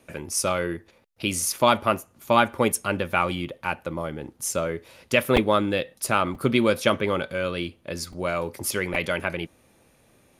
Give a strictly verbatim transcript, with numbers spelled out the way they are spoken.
and so he's five punts, five points undervalued at the moment. So definitely one that um, could be worth jumping on early as well, considering they don't have any